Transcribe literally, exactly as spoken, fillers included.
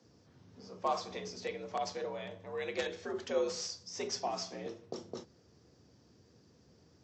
So phosphatase is taking the phosphate away, and we're going to get fructose six phosphate.